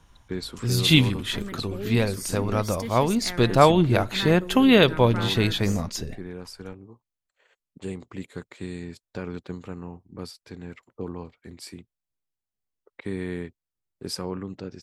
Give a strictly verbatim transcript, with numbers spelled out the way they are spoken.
Zdziwił się król, wielce uradował i spytał, jak się czuje po dzisiejszej nocy. Ya implica que tarde o temprano vas a tener dolor en sí, que esa voluntad